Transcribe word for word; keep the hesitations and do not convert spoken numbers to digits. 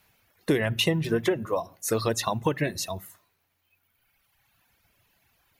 对人偏执的症状则和强迫症相符。